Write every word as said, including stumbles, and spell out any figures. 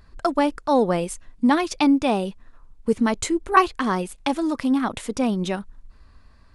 awake always, night and day, with my two bright eyes ever looking out for danger.